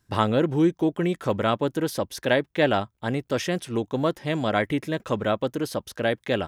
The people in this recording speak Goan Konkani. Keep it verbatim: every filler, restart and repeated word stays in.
भांगरभूंय कोंकणी खबरांपत्र सबस्क्रायब केलां आनी तशेंच लोकमत हें मराठींतलें खबरांपत्र सबस्क्रायब केलां.